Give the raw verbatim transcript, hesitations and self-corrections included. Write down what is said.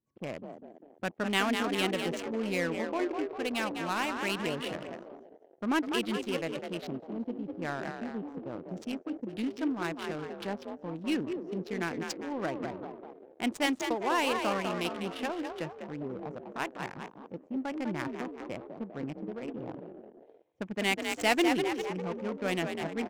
kid. But from now until the end of the school year, we're going to be putting out live radio shows. Vermont's Agency of Education came to V P R a few weeks ago to see if we could do some live shows just for you, since you're not in school right now. And since But Why is already making shows just for you as a podcast, it seemed like a natural fit to bring it to the radio. So for the next seven weeks, we hope you'll join us every